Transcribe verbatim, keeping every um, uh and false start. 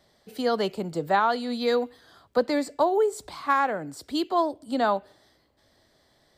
feel they can devalue you, but there's always patterns. People, you know,